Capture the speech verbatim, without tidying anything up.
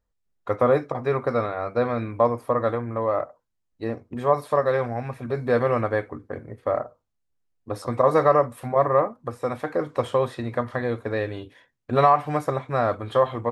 كطريقة تحضيره كده أنا دايما بقعد أتفرج عليهم، اللي هو يعني مش بقعد أتفرج عليهم، هم في البيت بيعملوا وأنا باكل فاهمني. ف بس كنت عاوز أجرب في مرة، بس أنا فاكر التشوش يعني كام حاجة وكده يعني. اللي أنا عارفه مثلا إن إحنا بنشوح